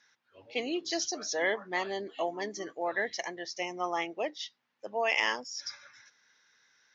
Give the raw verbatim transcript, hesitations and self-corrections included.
"Can you just observe men and omens in order to understand the language?" the boy asked.